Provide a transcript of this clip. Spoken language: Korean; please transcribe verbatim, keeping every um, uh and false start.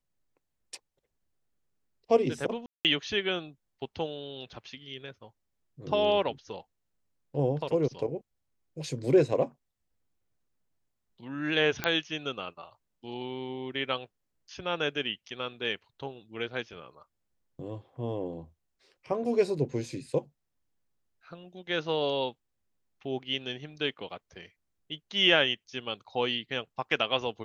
털이 있어? 대부분 육식은 보통 잡식이긴 해서 음. 털 없어. 어, 털 털이 없어. 없다고? 혹시 물에 살아? 물에 살지는 않아. 물이랑 친한 애들이 있긴 한데 보통 물에 살진 않아. 어허. 한국에서도 볼 수 있어? 한국에서 보기는 힘들 것 같아. 있기야 있지만 거의 그냥 밖에 나가서 볼